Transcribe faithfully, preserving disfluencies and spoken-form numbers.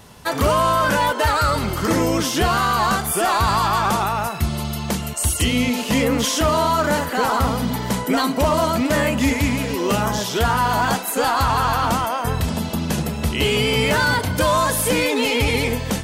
Городом кружатся, с тихим шорохом нам под ноги ложатся. И от осени